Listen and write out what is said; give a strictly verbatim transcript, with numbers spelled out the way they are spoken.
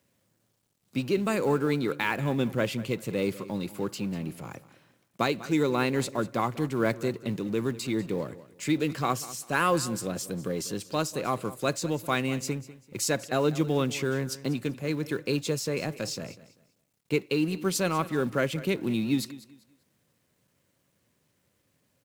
Begin by ordering your at-home impression kit today for only fourteen ninety-five. Bite Clear aligners are doctor-directed and delivered to your door. Treatment costs thousands less than braces, plus they offer flexible financing, accept eligible insurance, and you can pay with your H S A F S A. Get eighty percent off your impression kit when you use